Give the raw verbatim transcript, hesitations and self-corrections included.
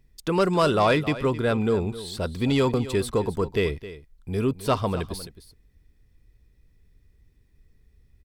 Customer మా loyalty ప్రోగ్రామ్ను సద్వినియోగం చేసుకోకపోతే నిరుత్సాహమనిపిస్తుంది.